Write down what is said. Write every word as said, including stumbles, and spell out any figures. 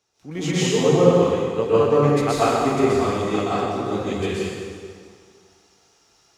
Police অনুমান করে রক্তদানের ছাতা কেটে ভাঙিয়ে আত্মঘাতী হয়েছে।